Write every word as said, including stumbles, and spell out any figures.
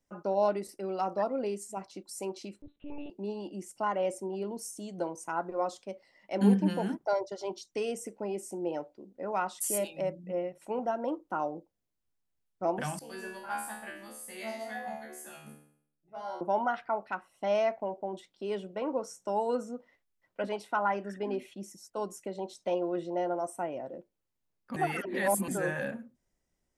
adoro, eu adoro ler esses artigos científicos que me, me esclarecem, me elucidam, sabe? Eu acho que é, é muito Uhum. importante a gente ter esse conhecimento. Eu acho que é, é- Sim. é fundamental. Vamos Pronto, sim. pois eu vou passar para você e a gente vai conversando. Vamos, vamos marcar um café com um pão de queijo bem gostoso para a gente falar aí dos benefícios todos que a gente tem hoje, né, na nossa era. Com certeza. Maravilhosa.